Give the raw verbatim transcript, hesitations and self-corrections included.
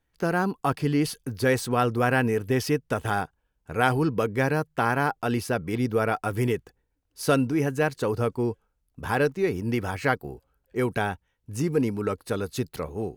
तराम अखिलेश जैसवालद्वारा निर्देशित तथा राहुल बग्गा र तारा अलिसा बेरीद्वारा अभिनीत सन् दुई हजार चौधको भारतीय हिन्दी भाषाको एउटा जीवनीमूलक चलचित्र हो।